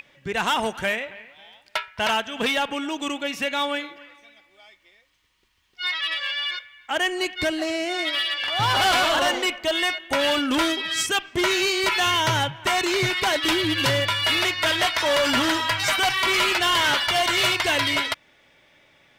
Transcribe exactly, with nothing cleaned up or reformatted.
बिरहा होखे तराजू भैया बुल्लू गुरु कैसे गाँव है? अरे निकले अरे निकले कोल्हू सबीना तेरी गली में, निकले कोल्हू सबीना तेरी गली।